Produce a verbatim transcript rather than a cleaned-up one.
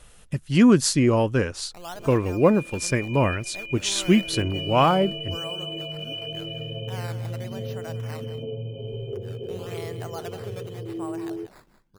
If you would see all this, go to the wonderful Saint Lawrence, which sweeps in wide and... Um, and everyone's short on town. And a lot of us are living in smaller houses.